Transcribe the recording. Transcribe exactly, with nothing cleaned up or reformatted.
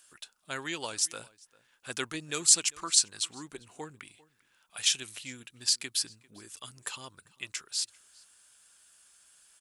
I realized that, had there been no such person as Reuben Hornby, I should have viewed Miss Gibson with uncommon interest.